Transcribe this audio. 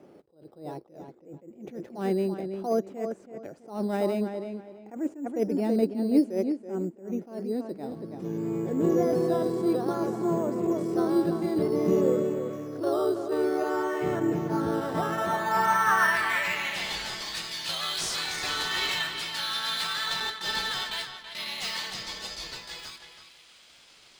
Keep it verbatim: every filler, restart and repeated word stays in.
politically active. They've been intertwining their politics with their songwriting ever since they began making music some thirty-five years ago. And as I seek my source for some definitive, closer I am to God.